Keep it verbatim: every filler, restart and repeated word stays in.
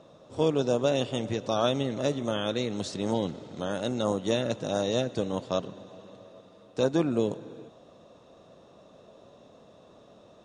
دخول ذبائح في طعامهم أجمع عليه المسلمون، مع أنه جاءت آيات أخرى تدل